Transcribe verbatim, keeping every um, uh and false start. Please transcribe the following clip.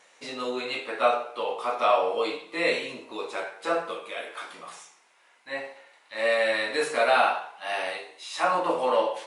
ページの上にペタッと型を置いてインクをちゃっちゃっと書きます、ねえー、ですから、えー、下のところ